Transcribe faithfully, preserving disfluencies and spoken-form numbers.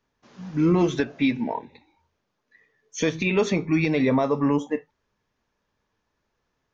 Blues de Piedmont. Su estilo se incluye en el llamado blues de Piedmont.